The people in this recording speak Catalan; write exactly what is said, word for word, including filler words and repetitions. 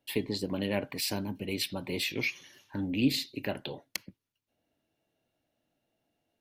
fetes de manera artesana per ells mateixos amb guix i cartó.